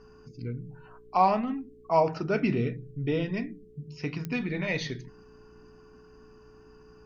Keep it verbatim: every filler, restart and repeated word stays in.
A'nın altıda biri B'nin sekizde birine eşit.